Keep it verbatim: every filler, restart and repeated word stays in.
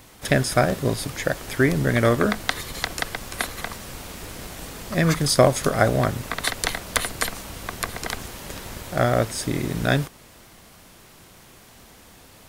left-hand side, we'll subtract three and bring it over. And we can solve for I one. Uh, let's see, nine.